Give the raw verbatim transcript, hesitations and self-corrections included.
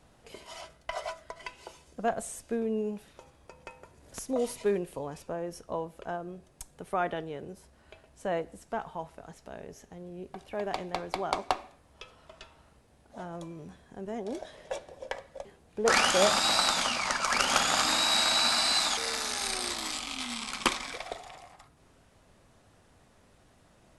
about a spoon, small spoonful, I suppose, of um, the fried onions. So it's about half it, I suppose, and you, you throw that in there as well. Um, and then blitz it.